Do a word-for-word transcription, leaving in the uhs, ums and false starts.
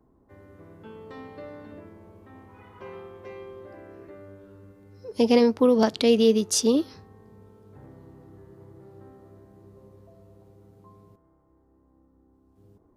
এখানে আমি পুরো ভাতটাই দিয়ে দিচ্ছি।